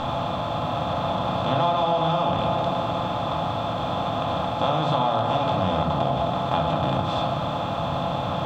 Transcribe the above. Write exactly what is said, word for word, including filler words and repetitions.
And on all knowledge. Those are